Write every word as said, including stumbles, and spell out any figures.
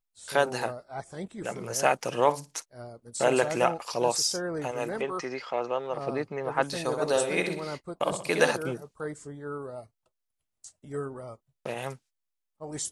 خدها لما ساعة الرفض قال لك لا خلاص أنا البنت دي خلاص بقى من رفضتني محدش هياخدها غيري كده هتموت. فاهم؟